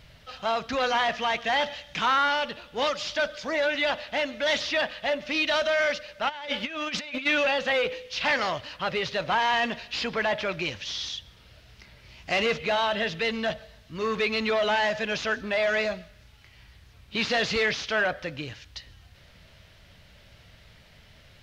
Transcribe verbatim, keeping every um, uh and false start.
Uh, to a life like that, God wants to thrill you and bless you and feed others by using you as a channel of His divine supernatural gifts. And if God has been moving in your life in a certain area, He says here, stir up the gift.